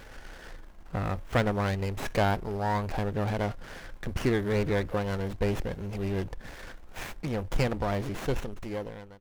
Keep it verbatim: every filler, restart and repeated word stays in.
Uh, a friend of mine named Scott a long time ago had a computer graveyard going on in his basement, and we would, you know, cannibalize these systems together and then